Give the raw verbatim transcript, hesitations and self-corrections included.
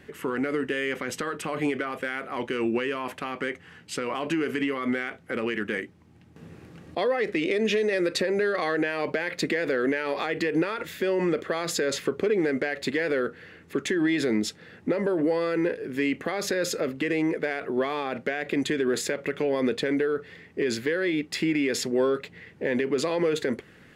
for another day. If I start talking about that, I'll go way off topic, so I'll do a video on that at a later date. Alright, the engine and the tender are now back together. Now, I did not film the process for putting them back together for two reasons. Number one, the process of getting that rod back into the receptacle on the tender is very tedious work, and it was almost impossible